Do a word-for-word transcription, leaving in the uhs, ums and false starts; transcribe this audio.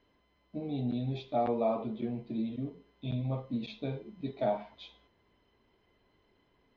Um menino está ao lado de um trilho em uma pista de kart.